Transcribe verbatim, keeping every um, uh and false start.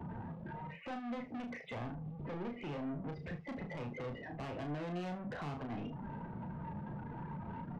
From this mixture, the lithium was precipitated by ammonium carbonate.